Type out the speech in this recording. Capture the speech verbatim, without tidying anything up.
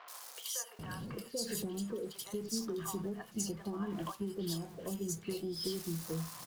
Dieser Gedanke ist für die durch die letzten Reformen erzielte Marktorientierung wesentlich.